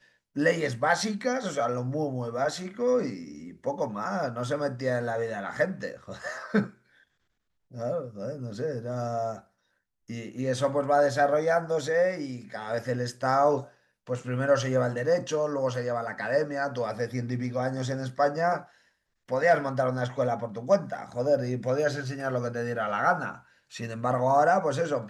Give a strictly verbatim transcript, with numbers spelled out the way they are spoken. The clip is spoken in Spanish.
leyes básicas, o sea, lo muy, muy básico y poco más. No se metía en la vida de la gente. Joder. Claro, joder, no sé, era... Y, y eso pues va desarrollándose y cada vez el Estado, pues primero se lleva el derecho, luego se lleva la academia. Tú hace ciento y pico años en España podías montar una escuela por tu cuenta, joder, y podías enseñar lo que te diera la gana. Sin embargo, ahora, pues eso,